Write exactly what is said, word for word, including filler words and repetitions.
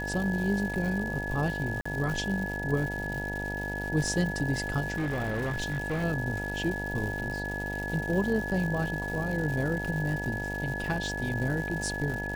Some years ago, a party of Russian workmen were sent to this country by a Russian firm of shipbuilders in order that they might acquire American methods and catch the American spirit.